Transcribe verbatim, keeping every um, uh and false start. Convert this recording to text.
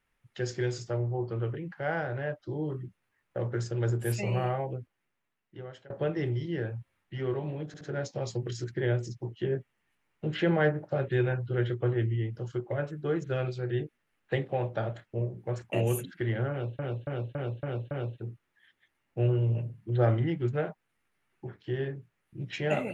que as crianças estavam voltando a brincar, né, tudo, estavam prestando mais atenção na Sim. aula. E eu acho que a pandemia piorou muito a situação para essas crianças, porque não tinha mais o que fazer, né, durante a pandemia. Então foi quase dois anos ali sem contato com, com, as- com É, outras crianças, com os amigos, né, porque não tinha é.